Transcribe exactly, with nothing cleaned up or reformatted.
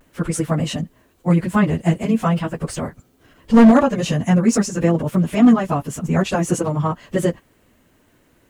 for priestly formation, or you can find it at any fine Catholic bookstore. To learn more about the mission and the resources available from the Family Life Office of the Archdiocese of Omaha, visit